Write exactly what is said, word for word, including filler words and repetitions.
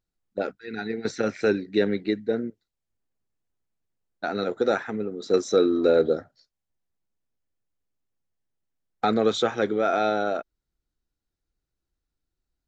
لا باين عليه مسلسل جامد جدا. لا انا لو كده هحمل المسلسل ده. انا ارشح لك بقى.